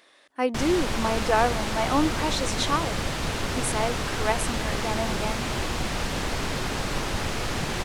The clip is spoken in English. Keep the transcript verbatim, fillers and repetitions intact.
I do, my darling, my own precious child, he said, caressing her again and again.